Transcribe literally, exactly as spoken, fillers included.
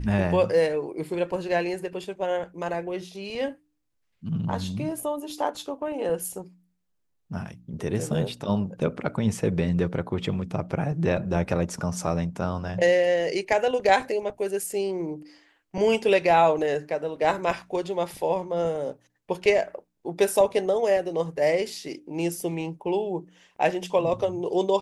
É. É, eu fui para Porto de Galinhas, depois fui para Maragogi. Acho que Uhum. são os estados que eu conheço, Ah, interessante. entendeu? Então, deu para conhecer bem, deu para curtir muito a praia, dar dar aquela descansada então, né? É, e cada lugar tem uma coisa assim muito legal, né? Cada lugar marcou de uma forma. Porque o pessoal que não é do Nordeste, nisso me incluo, a gente coloca Uhum. o